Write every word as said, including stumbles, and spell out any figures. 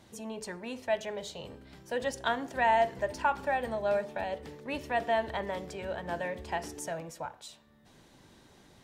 You need to rethread your machine. So just unthread the top thread and the lower thread, rethread them, and then do another test sewing swatch.